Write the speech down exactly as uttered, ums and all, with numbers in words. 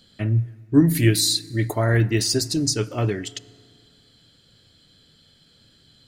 and Rumphius required the assistance of others.